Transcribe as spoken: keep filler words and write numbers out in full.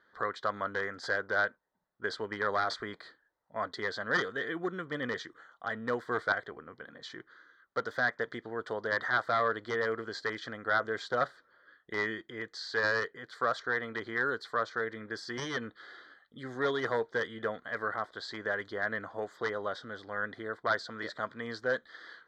approached on Monday and said that this will be your last week on T S N Radio. It wouldn't have been an issue. I know for a fact it wouldn't have been an issue. But the fact that people were told they had half hour to get out of the station and grab their stuff, it, it's uh, it's frustrating to hear. It's frustrating to see, and you really hope that you don't ever have to see that again, and hopefully a lesson is learned here by some of these companies that